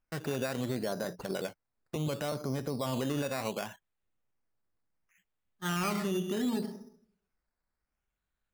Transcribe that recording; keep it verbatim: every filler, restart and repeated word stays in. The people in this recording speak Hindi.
किरदार मुझे ज्यादा अच्छा लगा। तुम बताओ, तुम्हें तो बाहुबली लगा होगा। हाँ बिल्कुल।